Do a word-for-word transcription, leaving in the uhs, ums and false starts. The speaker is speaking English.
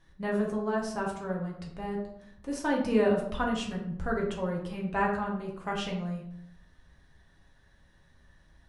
Nevertheless, after I went to bed, this idea of punishment and purgatory came back on me crushingly.